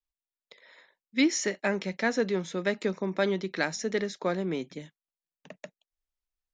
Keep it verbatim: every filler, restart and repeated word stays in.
Visse anche a casa di un suo vecchio compagno di classe delle scuole medie.